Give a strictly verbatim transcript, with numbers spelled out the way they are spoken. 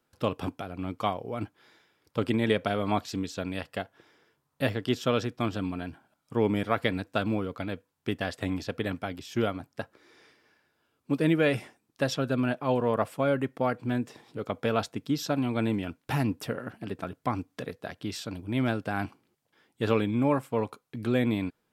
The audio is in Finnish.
tolpan päällä noin kauan. Toki neljä päivää maksimissaan, niin ehkä, ehkä kissoilla sitten on semmoinen ruumiin rakenne tai muu, joka ne pitäisi hengissä pidempäänkin syömättä. Mutta anyway, tässä oli tämmöinen Aurora Fire Department, joka pelasti kissan, jonka nimi on Panther, eli tämä oli pantteri tämä kissa niin kuin nimeltään. Ja se oli Norfolk Glenin